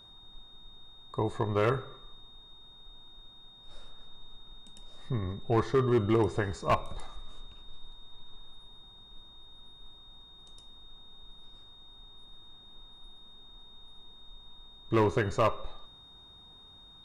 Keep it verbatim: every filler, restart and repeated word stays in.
go from there. Hmm, or should we blow things up? Blow things up.